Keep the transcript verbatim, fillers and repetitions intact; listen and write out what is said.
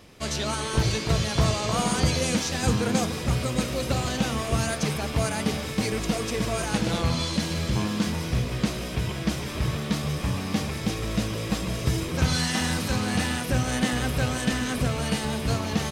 Počila, že to mě bolelo, nikdy už neutrhnu, mám komorku zdolenou a radši se poradit, výručkou či poradnou. Zelená, zelená, zelená, zelená, zelená, zelená.